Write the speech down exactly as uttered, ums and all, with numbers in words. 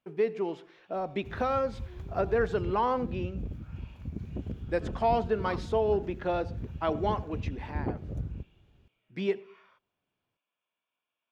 individuals uh, because uh, there's a longing that's caused in my soul because I want what you have. Be it